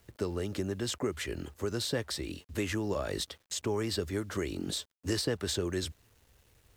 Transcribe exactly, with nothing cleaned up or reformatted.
the link in the description for the sexy, visualized stories of your dreams. This episode is